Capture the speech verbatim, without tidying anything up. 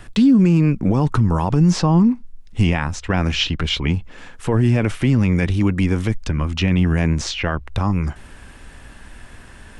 "Do you mean Welcome Robin's song?" he asked rather sheepishly, for he had a feeling that he would be the victim of Jenny Wren's sharp tongue.